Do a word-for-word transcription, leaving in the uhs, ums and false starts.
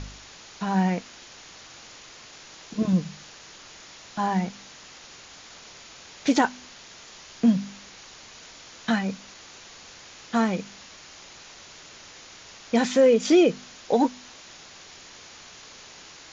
はい。うん。はい。ピザ。うん。はい。はい。安いし、お